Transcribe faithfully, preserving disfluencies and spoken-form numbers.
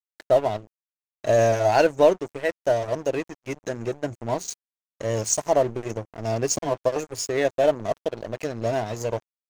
طبعا. آه عارف برضو في حته اندر ريتد جدا جدا في مصر، آه الصحراء البيضاء. انا لسه ما رحتهاش، بس هي فعلا من اكتر الاماكن اللي انا عايز اروح.